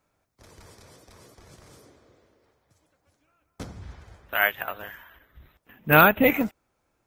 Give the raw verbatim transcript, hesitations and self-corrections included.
Sorry, Towser. No, I take him.